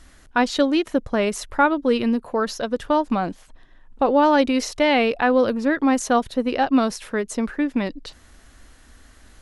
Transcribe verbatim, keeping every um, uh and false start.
I shall leave the place probably in the course of a twelvemonth, but while I do stay, I will exert myself to the utmost for its improvement.